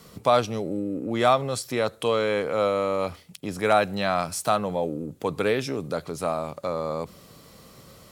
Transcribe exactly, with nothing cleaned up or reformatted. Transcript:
pažnju u, u javnosti, a to je uh, izgradnja stanova u Podbrežju, dakle za uh,